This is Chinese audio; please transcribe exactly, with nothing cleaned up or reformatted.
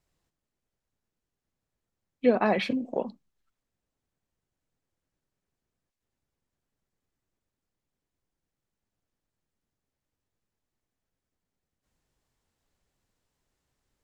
热爱生活。